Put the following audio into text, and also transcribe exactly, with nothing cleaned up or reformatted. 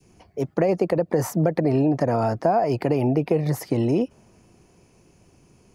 ఎప్పుడైతే ఇక్కడ press button వెళ్ళిన తర్వాత ఇక్కడ ఇండికేటర్స్కి వెళ్ళి